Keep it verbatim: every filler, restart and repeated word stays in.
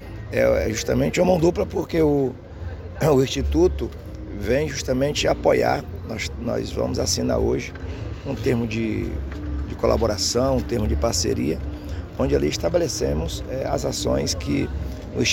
É justamente uma mão dupla porque o, o Instituto vem justamente apoiar. Nós, nós vamos assinar hoje um termo de, de colaboração, um termo de parceria, onde ali estabelecemos é, as ações que